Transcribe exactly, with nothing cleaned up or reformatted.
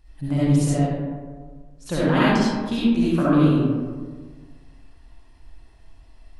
And then he said, Sir Knight, keep thee from me.